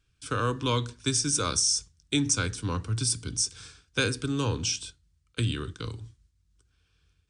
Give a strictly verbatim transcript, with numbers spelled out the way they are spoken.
For our blog This Is Us, insights from our participants, that has been launched a year ago.